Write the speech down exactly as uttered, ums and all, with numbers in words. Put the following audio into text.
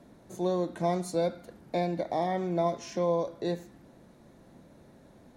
Fluid concept, and I'm not sure if